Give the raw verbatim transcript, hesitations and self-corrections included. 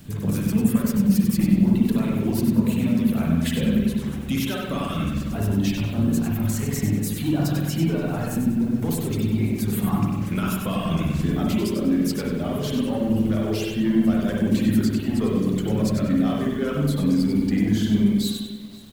Der Prozessor zum C C und die drei großen Blockchen haben sich eingestellt. Die Stadtbahn. Also eine Stadtbahn ist einfach sexy. Ist viel attraktiver, als einen Bus durch die Gegend zu fahren. Nachbarn. Den Anschluss an den skandinavischen Raum nicht mehr ausspielen. Mein Leitmotiv ist Kiel soll unser Turm aus Skandinavien werden, von diesem dänischen